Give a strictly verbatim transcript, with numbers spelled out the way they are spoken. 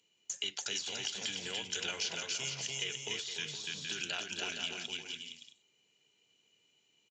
est présente l'union de l'Argentine et au sud de la Bolivie.